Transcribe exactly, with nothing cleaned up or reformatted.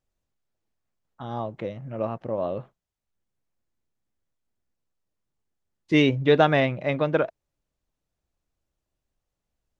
Ah, ok, no los has probado. Sí, yo también he encontrado.